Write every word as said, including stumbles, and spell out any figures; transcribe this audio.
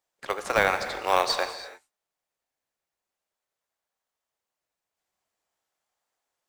Creo que esta la ganas tú, no lo sé.